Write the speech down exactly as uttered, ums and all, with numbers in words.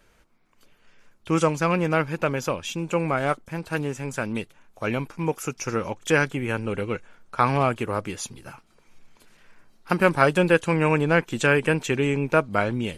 두 정상은 이날 회담에서 신종마약 펜타닐 생산 및 관련 품목 수출을 억제하기 위한 노력을 강화하기로 합의했습니다. 한편 바이든 대통령은 이날 기자회견 질의응답 말미에